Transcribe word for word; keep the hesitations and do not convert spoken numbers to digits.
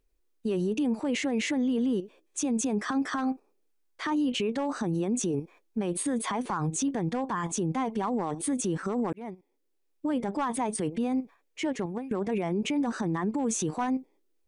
也一定会顺顺利利、健健康康。他一直都很严谨，每次采访基本都把仅代表我自己和我认为的挂在嘴边，这种温柔的人真的很难不喜欢。